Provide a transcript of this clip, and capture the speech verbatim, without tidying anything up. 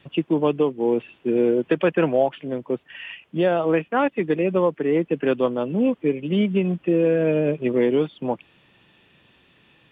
mokyklų vadovus, taip pat ir mokslininkus. Jie laisviausiai galėdavo prieiti prie duomenų ir lyginti įvairius mokyklus.